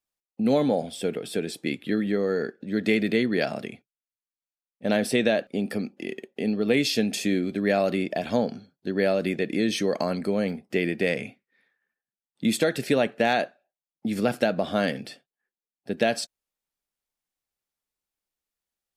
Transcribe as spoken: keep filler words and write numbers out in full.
normal, so to, so to speak, your your your day-to-day reality. And I say that in com- in relation to the reality at home, the reality that is your ongoing day-to-day. You start to feel like that, you've left that behind, that that's